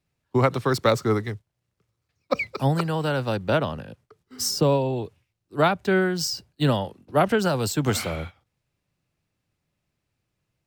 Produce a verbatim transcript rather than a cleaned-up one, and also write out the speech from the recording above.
Who had the first basket of the game? I only know that if I bet on it. So, Raptors, you know, Raptors have a superstar.